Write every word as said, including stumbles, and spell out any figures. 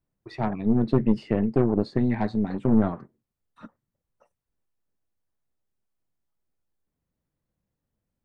下来，因为这笔钱对我的生意还是蛮重要的。